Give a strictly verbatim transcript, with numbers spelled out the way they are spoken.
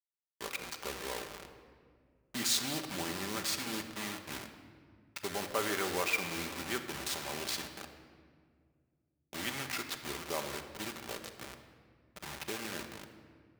как он сказал, и слуг мой не насилует ни единым, чтобы он поверил вашему завету на самого себя. Уильям Шекспир, Гамлет, перед Примечание